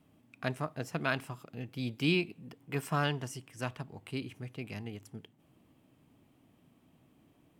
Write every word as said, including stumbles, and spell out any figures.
Einfach es hat mir einfach, äh, die Idee d gefallen, dass ich gesagt habe: „Okay, ich möchte gerne jetzt mit